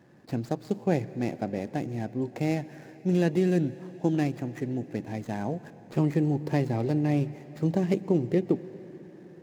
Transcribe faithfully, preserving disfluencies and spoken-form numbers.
chăm sóc sức khỏe mẹ và bé tại nhà Blue Care. Mình là Dylan, hôm nay trong chuyên mục về thai giáo. Trong chuyên mục thai giáo lần này, chúng ta hãy cùng tiếp tục